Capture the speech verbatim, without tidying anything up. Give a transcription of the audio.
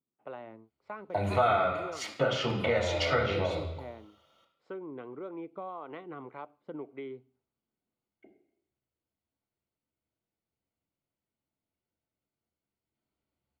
แปลงสร้างเป็นเรื่อง Special Guest Treasure ซึ่งหนังเรื่องนี้ก็แนะนำครับสนุกดี